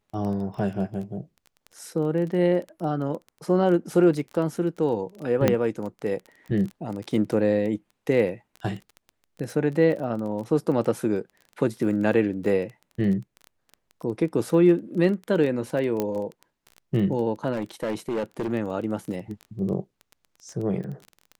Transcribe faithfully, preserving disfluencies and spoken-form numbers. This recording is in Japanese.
ああ、はいはいはいはい。それで、あの、そうなるそれを実感すると、あ、やばうん。いやばいと思って、うん。あの、筋トレ行って、はい。で、それで、あの、そうするとまたすぐポジティブになれるんで、うん。こう結構そういうメンタルへの作用をうん。をかなり期待してやってる面はありますね。なるほど。すごいな。